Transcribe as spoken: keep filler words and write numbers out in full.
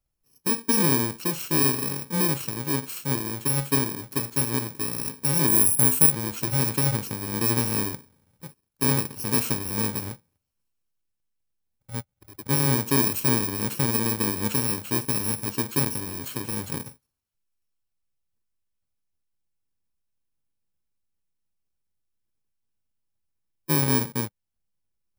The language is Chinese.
而且就是目前这次张志勇就在那个八月和上午其他的中华成员都在都还在守那边。那这也是连串的那个连战之后呢，还是最后一次这样子。嗯嗯